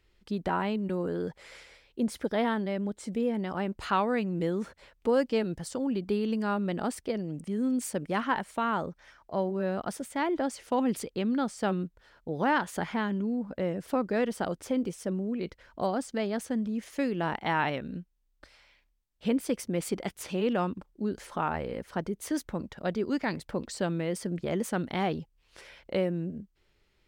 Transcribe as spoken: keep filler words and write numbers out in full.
give dig noget inspirerende, motiverende og empowering med, både gennem personlige delinger, men også gennem viden, som jeg har erfaret, og, øh, og så særligt også i forhold til emner, som rører sig her nu, øh, for at gøre det så autentisk som muligt, og også hvad jeg sådan lige føler er øh, hensigtsmæssigt at tale om, ud fra, øh, fra det tidspunkt, og det udgangspunkt, som, øh, som vi alle sammen er i. Øhm,